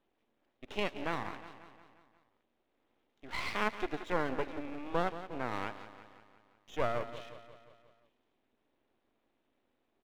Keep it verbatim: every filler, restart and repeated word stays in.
You can't not. You have to discern, but you must not judge.